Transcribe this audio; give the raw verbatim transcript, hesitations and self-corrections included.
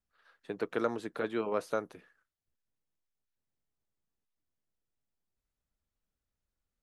Siento que la música ayudó bastante.